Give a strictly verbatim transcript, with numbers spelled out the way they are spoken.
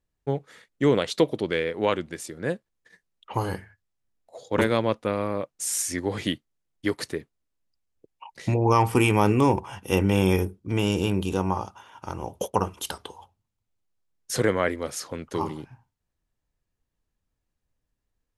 のような一言で終わるんですよね。はい。これがまた、すごい良くて。モーガン・フリーマンの、えー名、名演技が、まあ、あの、心に来たと。それもあります、本当に。はい。